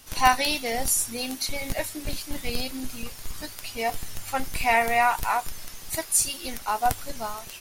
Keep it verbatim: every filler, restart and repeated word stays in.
Paredes lehnte in öffentlichen Reden die Rückkehr von Carrera ab, verzieh ihm aber privat.